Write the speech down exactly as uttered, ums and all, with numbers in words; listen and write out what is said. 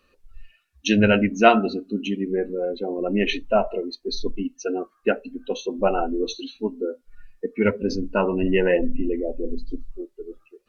generalizzando, se tu giri per, diciamo, la mia città trovi spesso pizza, no? Piatti piuttosto banali. Lo street food è più rappresentato negli eventi legati allo street food, perché